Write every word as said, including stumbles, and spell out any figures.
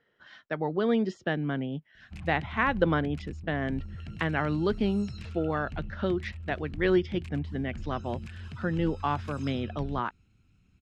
that were willing to spend money, that had the money to spend, and are looking for a coach that would really take them to the next level. Her new offer made a lot